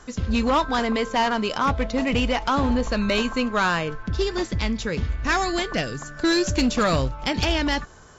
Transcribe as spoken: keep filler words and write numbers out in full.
You won't want to miss out on the opportunity to own this amazing ride. Keyless entry, power windows, cruise control, and A M F